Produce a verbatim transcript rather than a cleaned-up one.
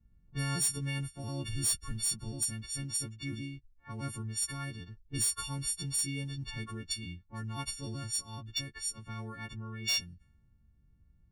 Whereas the man followed his principles and sense of duty, however misguided, his constancy and integrity are not the less objects of our admiration.